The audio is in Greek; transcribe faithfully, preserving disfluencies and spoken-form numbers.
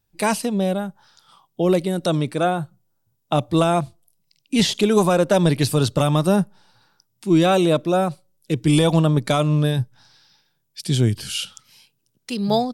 Κάθε μέρα όλα εκείνα τα μικρά, απλά, ίσως και λίγο βαρετά μερικές φορές πράγματα που οι άλλοι απλά επιλέγουν να μην κάνουν στη ζωή τους. Τιμώ